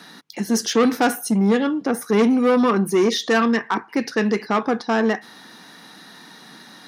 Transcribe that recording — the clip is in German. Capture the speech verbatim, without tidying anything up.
Es ist schon faszinierend, dass Regenwürmer und Seesterne abgetrennte Körperteile